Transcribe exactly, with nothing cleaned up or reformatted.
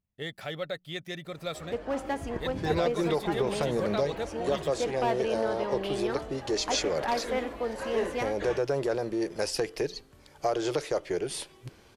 ¿E खाइबाटा किए तियारी करथला सुने? Cuesta cincuenta pesos. bin dokuz yüz doksan yılında yaklaşık yani otuz yıllık bir geçmişi var. Dededen gelen bir meslektir. Arıcılık yapıyoruz.